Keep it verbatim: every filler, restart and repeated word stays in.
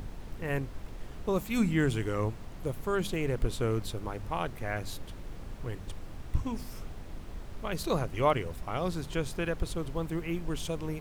And, well, a few years ago, the first eight episodes of my podcast went poof. Well, I still have the audio files, it's just that episodes one through eight were suddenly